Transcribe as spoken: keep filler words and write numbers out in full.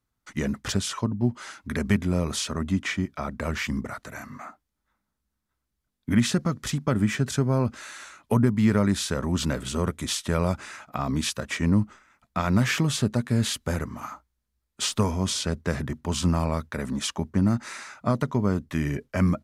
jen přes chodbu, kde bydlel s rodiči a dalším bratrem. Když se pak případ vyšetřoval, odebíraly se různé vzorky z těla a místa činu a našlo se také sperma. Z toho se tehdy poznala krevní skupina a takové ty M